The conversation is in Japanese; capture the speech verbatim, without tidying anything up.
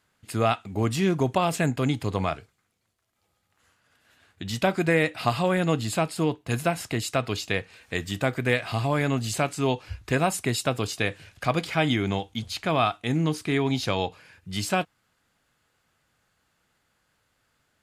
率は ごじゅうごパーセント にとどまる。自宅で母親の自殺を手助けしたとして自宅で母親の自殺を手助けしたとして歌舞伎俳優の市川猿之助容疑者を自殺